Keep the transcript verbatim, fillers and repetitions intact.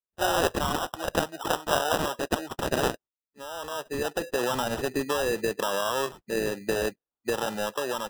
No, no, fíjate que bueno, ese tipo de, de trabajos de, de, de remoto, bueno,